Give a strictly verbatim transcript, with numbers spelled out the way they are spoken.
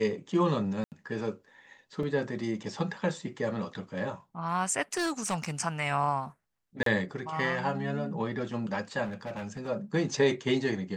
예, 끼워 넣는, 그래서 소비자들이 이렇게 선택할 수 있게 하면 어떨까요? 아, 세트 구성 괜찮네요. 네, 그렇게 아, 하면은 오히려 좀 낫지 않을까라는 생각, 그게 제 개인적인 의견,